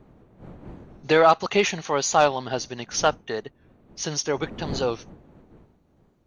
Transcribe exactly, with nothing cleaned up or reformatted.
Their application for asylum has been accepted, since they're victims of